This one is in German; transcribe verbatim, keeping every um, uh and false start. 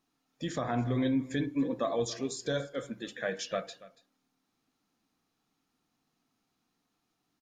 Die Verhandlungen finden unter Ausschluss der Öffentlichkeit statt.